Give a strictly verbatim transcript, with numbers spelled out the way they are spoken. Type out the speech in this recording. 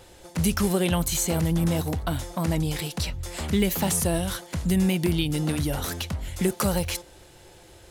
Découvrez l'anti-cerne numéro un en Amérique. L'effaceur de Maybelline New York. Le correcteur